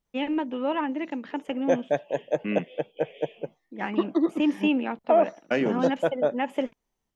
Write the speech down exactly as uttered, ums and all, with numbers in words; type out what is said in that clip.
أيام ما الدولار عندنا كان بخمسة جنيه ونص. إمم. يعني سيم سيم يعتبر، أيوه هو نفس ال نفس ال